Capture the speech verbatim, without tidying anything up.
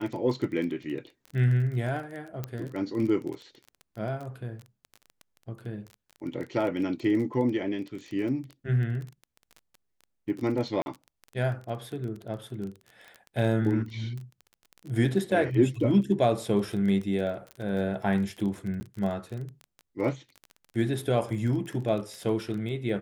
einfach ausgeblendet wird. Mhm, ja, ja, So okay. ganz unbewusst. Ah, okay. Okay. Und da, klar, wenn dann Themen kommen, die einen interessieren, Mhm. nimmt man das wahr. Ja, absolut, absolut. Und Ähm, würdest du äh, eigentlich hilft da. YouTube als Social Media äh, einstufen, Martin? Was? Würdest du auch YouTube als Social Media